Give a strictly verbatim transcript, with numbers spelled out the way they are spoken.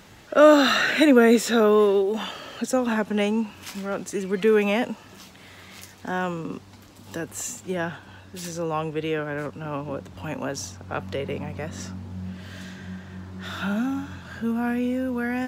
Uh, anyway, so it's all happening. We're, we're doing it. Um, that's, yeah, this is a long video. I don't know what the point was. Updating, I guess. Huh? Who are you? Where am